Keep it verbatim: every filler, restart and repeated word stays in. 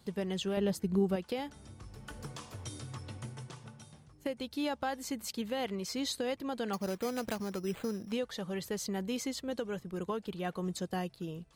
Τη Βενεζουέλα στην Κούβα και θετική απάντηση της κυβέρνησης στο αίτημα των αγροτών να πραγματοποιηθούν δύο ξεχωριστές συναντήσεις με τον Πρωθυπουργό Κυριάκο Μητσοτάκη.